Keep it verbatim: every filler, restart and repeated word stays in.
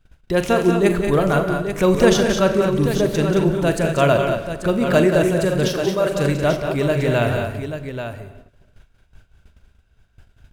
त्याचा उल्लेख पुराणात चौथ्या शतकातील दुसऱ्या चंद्रगुप्ताच्या काळात कवी कालिदासाच्या दशकुमार चरितात केला गेला आहे.